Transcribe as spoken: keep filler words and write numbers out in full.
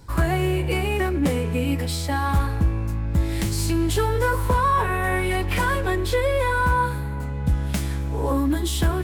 回忆的每一个夏，心中的花儿也开满枝桠，我们手